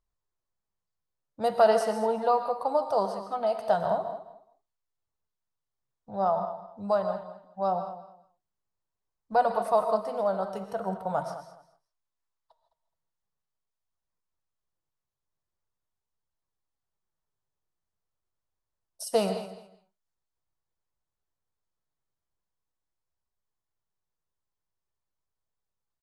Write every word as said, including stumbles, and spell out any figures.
Me parece muy loco cómo todo se conecta, ¿no? Wow. Bueno, wow. Bueno, por favor, continúa, no te interrumpo más. Sí,